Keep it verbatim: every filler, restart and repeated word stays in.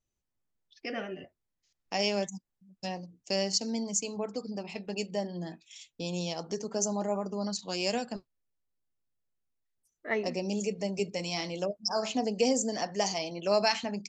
مش كده ولا لا؟ ايوه ده فعلا في شم النسيم برضو كنت بحب جدا، يعني قضيته كذا مرة برضو وانا صغيرة، كان ايوه. جميل جدا جدا يعني، اللي هو او احنا بنجهز من قبلها، يعني اللي هو بقى احنا